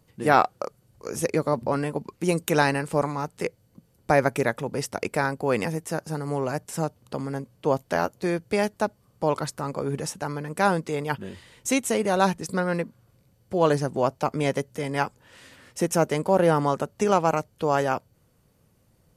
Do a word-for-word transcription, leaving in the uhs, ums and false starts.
Niin. Ja se, joka on niin kuin jenkkiläinen formaatti päiväkirjaklubista ikään kuin. Ja sitten se sanoi mulle, että sä oot tommonen tuottajatyyppi, että polkastaanko yhdessä tämmöinen käyntiin. Ja niin. Sitten se idea lähti, sitten me meni puolisen vuotta mietittiin ja sitten saatiin korjaamolta tila varattua ja